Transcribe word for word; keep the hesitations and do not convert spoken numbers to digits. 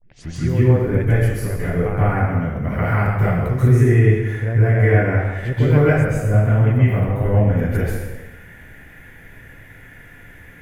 Jól becsúszok pár, meg a hátán közé, reggelre, és akkor leszeszteltem, hogy mi van, akkor van, hogy ezt